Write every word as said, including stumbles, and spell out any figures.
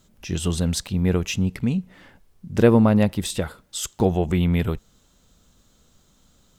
čiže so zemskými ročníkmi. Drevo má nejaký vzťah s kovovými ročníkmi.